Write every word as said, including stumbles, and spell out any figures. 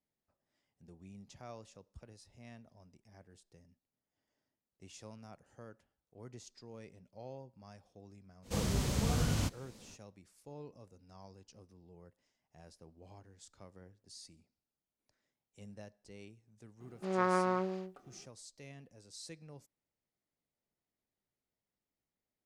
and the weaned child shall put his hand on the adder's den. They shall not hurt or destroy in all my holy mountain. The earth shall be full of the knowledge of the Lord as the waters cover the sea. In that day, the root of Jesse, who shall stand as a signal